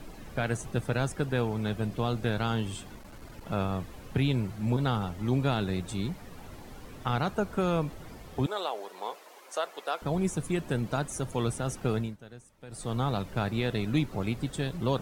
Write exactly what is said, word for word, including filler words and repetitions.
care să te ferească de un eventual deranj uh, prin mâna lungă a legii, arată că, până la urmă, s-ar putea ca unii să fie tentați să folosească în interes personal al carierei lui politice, lor